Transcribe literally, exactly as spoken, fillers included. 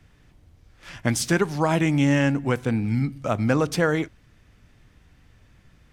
Instead of riding in with a military